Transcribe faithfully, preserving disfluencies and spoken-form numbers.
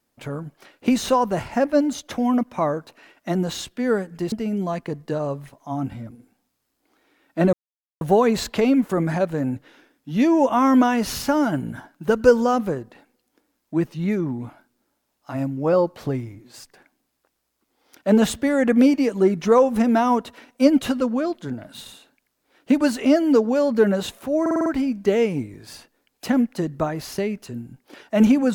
he saw the heavens torn apart and the Spirit descending like a dove on him. And a voice came from heaven, "You are my Son, the beloved. With you I am well pleased." And the Spirit immediately drove him out into the wilderness. He was in the wilderness forty days, tempted by Satan, and he was